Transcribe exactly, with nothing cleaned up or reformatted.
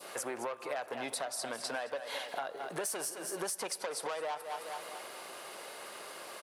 as we look at the New Testament tonight. But uh, this is this takes place right after